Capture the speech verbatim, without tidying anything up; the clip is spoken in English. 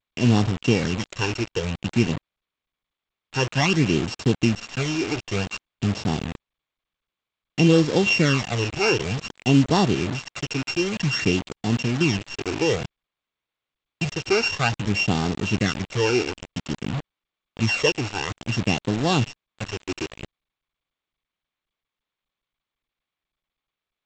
amount of joy that comes with going to dinner. How proud it is to be free of guilt and shame. And there is also an imperative, and that is to continue to seek and to live for the Lord. If the first half of the psalm is about the joy of the forgiven, the second half is about the life of the forgiven.